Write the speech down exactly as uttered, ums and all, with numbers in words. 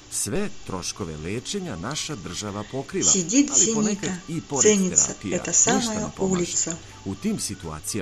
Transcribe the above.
Sve troškove lečenja naša država pokriva, ali ponekad i pored terapija ništa ne pomaže. U tim situacijama